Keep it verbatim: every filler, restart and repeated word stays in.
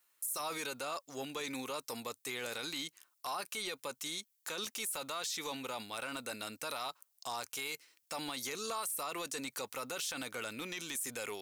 ಸಾವಿರದ ಒಂಬೈನೂರ ತೊಂಬತ್ತೇಳರಲ್ಲಿ ಆಕೆಯ ಪತಿ ಕಲ್ಕಿ ಸದಾಶಿವಂರ ಮರಣದ ನಂತರ ಆಕೆ ತಮ್ಮ ಎಲ್ಲಾ ಸಾರ್ವಜನಿಕ ಪ್ರದರ್ಶನಗಳನ್ನು ನಿಲ್ಲಿಸಿದರು.